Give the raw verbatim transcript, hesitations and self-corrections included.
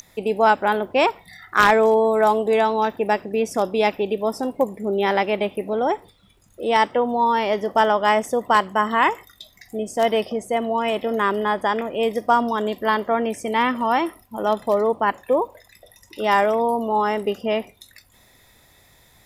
দিব আপোনালোকে আৰু ৰং বিৰঙৰ কিবা কিবি ছবি আঁকি দিবচোন খুব ধুনীয়া লাগে দেখিবলৈ ইয়াতো মই এজোপা লগাইছো পাতবাহাৰ নিশ্চয় দেখিছে মই এটো নাম নাজানো এইজোপা মনি প্লান্টৰ নিচিনাই হয় অলপ সৰু পাতটো ইয়াৰো মই বিশেষ